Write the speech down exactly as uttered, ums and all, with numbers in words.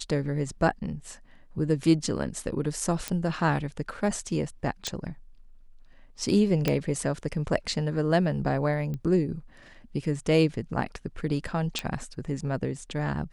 over his buttons with a vigilance that would have softened the heart of the crustiest bachelor. She even gave herself the complexion of a lemon by wearing blue, because David liked the pretty contrast with his mother's drab.